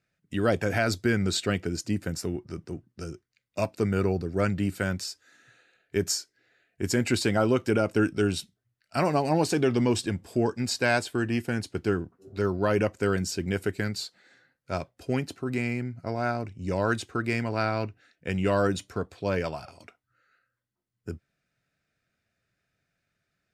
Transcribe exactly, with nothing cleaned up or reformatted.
you're right. That has been the strength of this defense, the, the, the, the up the middle, the run defense. It's, it's interesting. I looked it up. There, there's, I don't know. I don't want to say they're the most important stats for a defense, but they're, they're right up there in significance. Uh, points per game allowed, yards per game allowed, and yards per play allowed.